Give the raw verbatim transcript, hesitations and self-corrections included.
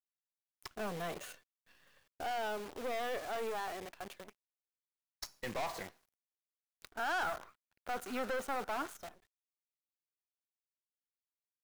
Oh, nice. Um, where are you at in the country? In Boston. Oh, that's you're based out of Boston.